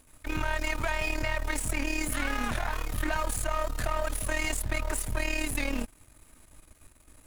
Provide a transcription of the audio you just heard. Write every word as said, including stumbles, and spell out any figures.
Money rain every season. Flow so cold for your speakers freezing.